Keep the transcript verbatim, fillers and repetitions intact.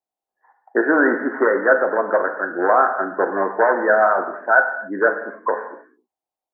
És un edifici aïllat de planta rectangular entorn al qual hi ha adossats diversos cossos.